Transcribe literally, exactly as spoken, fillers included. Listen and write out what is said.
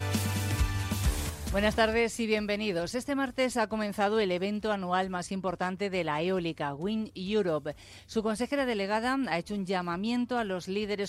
Buenas tardes y bienvenidos. Este martes ha comenzado el evento anual más importante de la eólica, Wind Europe. Su consejera delegada ha hecho un llamamiento a los líderes